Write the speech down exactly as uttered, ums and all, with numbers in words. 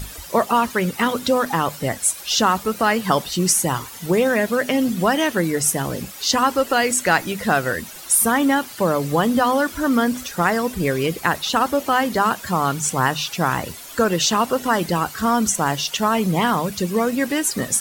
or offering outdoor outfits, Shopify helps you sell. Wherever and whatever you're selling, Shopify's got you covered. Sign up for a one dollar per month trial period at shopify.com slash try. Go to shopify.com slash try now to grow your business,